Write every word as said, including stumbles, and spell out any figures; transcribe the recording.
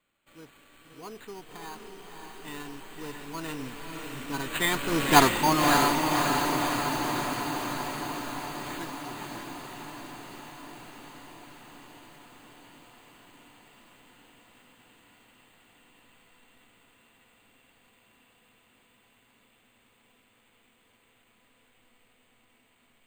with one cool path and with one enemy. We've got our champion, we've got our corner out.